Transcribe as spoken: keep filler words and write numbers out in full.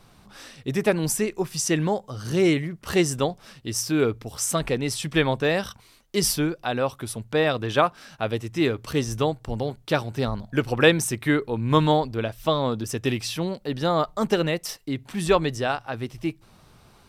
était annoncé officiellement réélu président, et ce pour cinq années supplémentaires. Et ce, alors que son père, déjà, avait été président pendant quarante et un ans. Le problème, c'est que au moment de la fin de cette élection, eh bien, Internet et plusieurs médias avaient été